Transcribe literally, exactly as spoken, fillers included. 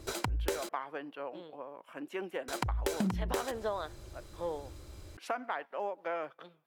只有八分钟，嗯、我很精简的把握。才八分钟啊？哦，三百多个